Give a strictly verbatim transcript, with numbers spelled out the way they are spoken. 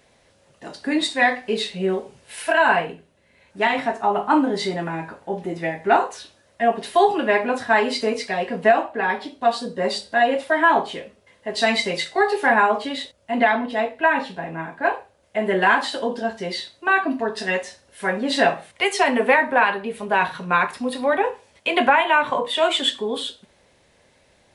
Dat kunstwerk is heel fraai. Jij gaat alle andere zinnen maken op dit werkblad. En op het volgende werkblad ga je steeds kijken welk plaatje past het best bij het verhaaltje. Het zijn steeds korte verhaaltjes en daar moet jij het plaatje bij maken. En de laatste opdracht is, maak een portret van jezelf. Dit zijn de werkbladen die vandaag gemaakt moeten worden. In de bijlage op Social Schools